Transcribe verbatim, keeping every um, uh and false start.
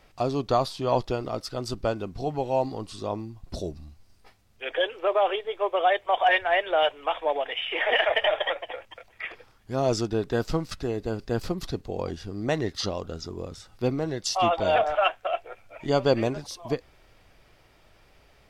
Also darfst du ja auch dann als ganze Band im Proberaum und zusammen proben. Wir könnten sogar risikobereit noch einen einladen, machen wir aber nicht. Ja, also der, der fünfte, der, der fünfte bei euch, ein Manager oder sowas. Wer managt die oh, Band? Ja, ja wer managt... Wer,